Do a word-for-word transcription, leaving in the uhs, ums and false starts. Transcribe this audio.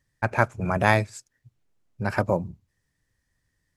ทักผมมาได้นะครับผม